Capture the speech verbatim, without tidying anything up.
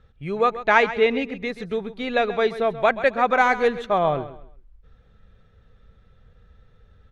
युवक टाइटैनिक दिस डुबकी लगबैसँ बड्ड घबरा गेल छल।